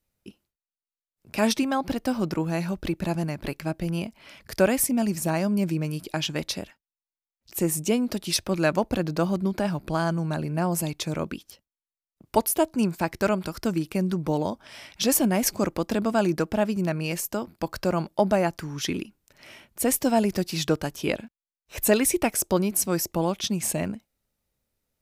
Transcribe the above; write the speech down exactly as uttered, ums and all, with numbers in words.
Každý mal pre toho druhého pripravené prekvapenie, ktoré si mali vzájomne vymeniť až večer. Cez deň totiž podľa vopred dohodnutého plánu mali naozaj čo robiť. Podstatným faktorom tohto víkendu bolo, že sa najskôr potrebovali dopraviť na miesto, po ktorom obaja túžili. Cestovali totiž do Tatier. Chceli si tak splniť svoj spoločný sen